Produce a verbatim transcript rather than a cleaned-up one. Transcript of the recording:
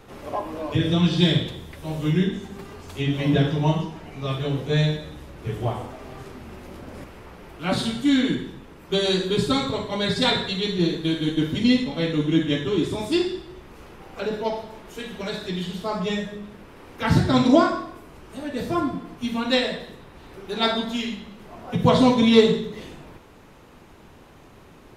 Des engins sont venus et immédiatement nous avions ouvert des voies. La structure de, de centre commercial qui vient de, de, de, de finir, qu'on va inaugurer bientôt, est sensible. À l'époque, ceux qui connaissent les choses savent bien qu'à cet endroit, il y avait des femmes qui vendaient de l'agouti, du poisson grillé.